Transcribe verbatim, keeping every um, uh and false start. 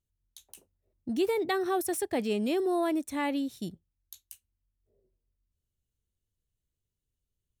Gidan ɗan Hausa suka je nemo wani tarihi.